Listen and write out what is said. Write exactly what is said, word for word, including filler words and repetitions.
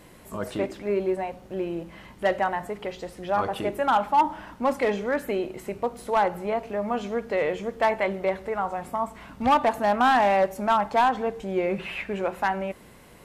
Okay. Tu fais toutes les, les, les alternatives que je te suggère. Okay. Parce que, tu sais, dans le fond, moi, ce que je veux, c'est, c'est pas que tu sois à diète. Là. Moi, je veux, te, je veux que tu aies ta liberté dans un sens. Moi, personnellement, euh, tu me mets en cage, là, puis euh, je vais faner.